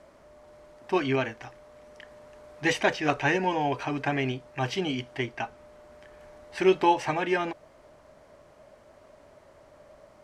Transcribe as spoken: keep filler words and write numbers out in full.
と言われた。弟子たちは食べ物を買うために町に行っていた。するとサマリアの